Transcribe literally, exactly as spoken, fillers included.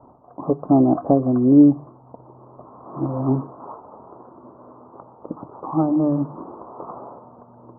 Hakona Agni. Partner.